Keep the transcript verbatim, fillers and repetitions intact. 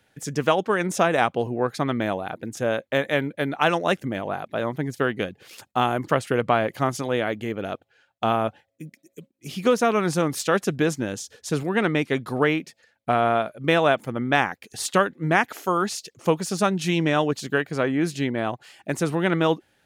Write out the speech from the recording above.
It's a developer inside Apple who works on the Mail app, and to, and, and and I don't like the Mail app. I don't think it's very good. Uh, I'm frustrated by it constantly. I gave it up. Uh, he goes out on his own, starts a business, says we're going to make a great uh, Mail app for the Mac. Start Mac first, focuses on Gmail, which is great because I use Gmail, and says we're going to build